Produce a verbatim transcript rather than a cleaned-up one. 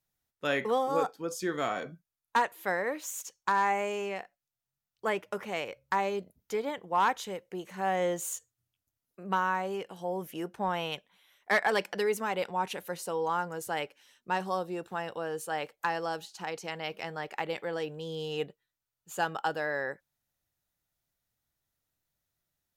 Like, well, what, what's your vibe? At first, I, like, okay, I didn't watch it because my whole viewpoint, or, or like, the reason why I didn't watch it for so long was, like, my whole viewpoint was, like, I loved Titanic, and, like, I didn't really need some other